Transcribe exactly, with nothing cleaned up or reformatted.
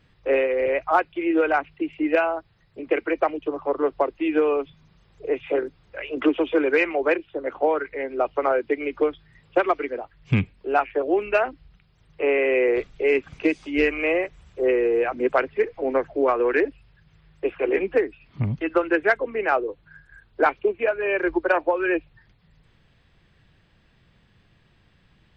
eh, ha adquirido elasticidad, interpreta mucho mejor los partidos, eh, se, incluso se le ve moverse mejor en la zona de técnicos. Esa es la primera. Sí. La segunda eh, es que tiene, eh, a mí me parece, unos jugadores excelentes, uh-huh. en donde se ha combinado la astucia de recuperar jugadores